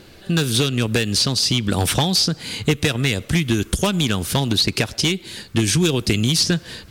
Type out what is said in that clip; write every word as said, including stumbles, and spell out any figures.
neuf zones urbaines sensibles en France et permet à plus de trois mille enfants de ces quartiers de jouer au tennis